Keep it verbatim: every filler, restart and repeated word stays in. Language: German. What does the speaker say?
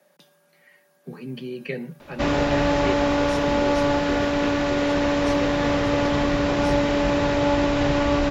Wohingegen andere eben kostenlosen